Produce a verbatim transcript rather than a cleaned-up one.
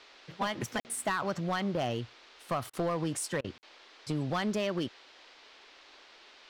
One, start with one day for four weeks straight. Do one day a week.